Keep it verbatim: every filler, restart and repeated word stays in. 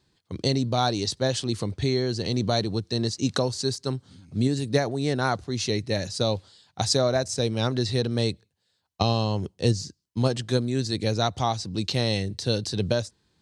from anybody, especially from peers or anybody within this ecosystem of music that we in. I appreciate that. So I say all that to say, man, I'm just here to make um, as much good music as I possibly can to to the best